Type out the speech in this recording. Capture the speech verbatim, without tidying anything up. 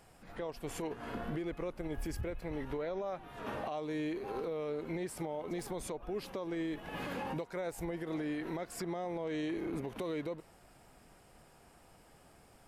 Kao što su bili protivnici iz prethodnih duela, ali e, nismo, nismo se opuštali, do kraja smo igrali maksimalno i zbog toga i dobro.